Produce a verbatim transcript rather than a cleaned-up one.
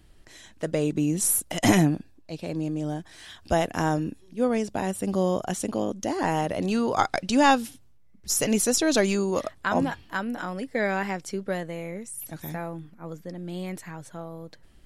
the babies, aka me and Mila. But um, you were raised by a single a single dad, and you are. Do you have any sisters? Are you? I'm um, the I'm the only girl. I have two brothers. Okay. So I was in a man's household.